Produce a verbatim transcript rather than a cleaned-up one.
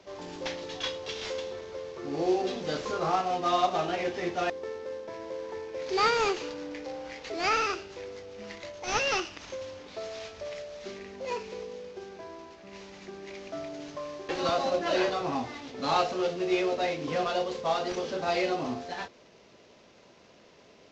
ओम दशधानदानयते ताय नमः रासमग्निदेवताय ह्यमलपुष्पादिपुष्पाय नमः।